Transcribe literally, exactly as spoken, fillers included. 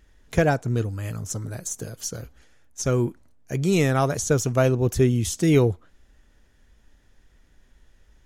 cut out the middleman on some of that stuff. So, so again, all that stuff's available to you still.